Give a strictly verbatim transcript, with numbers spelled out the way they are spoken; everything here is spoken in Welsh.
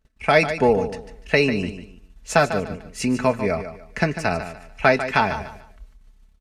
Rhaid bod, rheini, Sadwrn, sy'n cofio, cyntaf, rhaid cael.